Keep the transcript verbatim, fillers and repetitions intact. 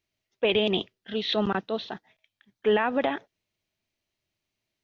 Perenne, rizomatosa, glabra.